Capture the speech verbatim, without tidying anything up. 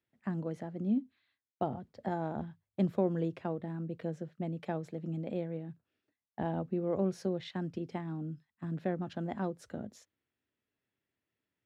Angois Avenue, but uh, informally Cowdown because of many cows living in the area. Uh, we were also a shanty town and very much on the outskirts.